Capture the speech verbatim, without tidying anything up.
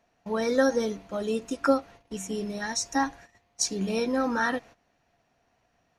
Abuelo del político y cineasta chileno Marc Anthony López.